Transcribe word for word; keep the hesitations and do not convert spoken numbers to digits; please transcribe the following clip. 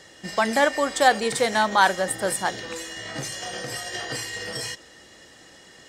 पंढरपूरच्या दिशेनं मार्गस्थ झाली।